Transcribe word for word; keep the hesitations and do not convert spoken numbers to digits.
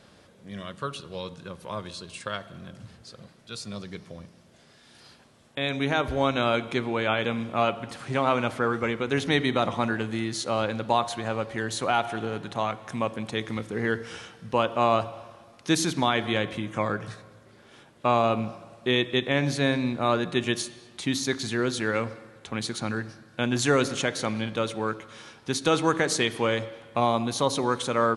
you know, I purchased it. Well, obviously it's tracking it. So just another good point. And we have one uh, giveaway item. Uh, we don't have enough for everybody, but there's maybe about a hundred of these uh, in the box we have up here. So after the, the talk, come up and take them if they're here. But uh, this is my V I P card. Um, it, it ends in uh, the digits two six zero zero, twenty-six hundred. And the zero is the checksum, and it does work. This does work at Safeway. Um, this also works at our